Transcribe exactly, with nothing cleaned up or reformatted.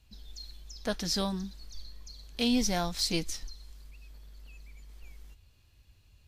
dat de zon in jezelf zit.